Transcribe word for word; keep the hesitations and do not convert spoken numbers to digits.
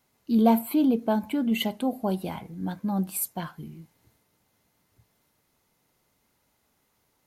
Il a fait les peintures du château royal, maintenant disparu.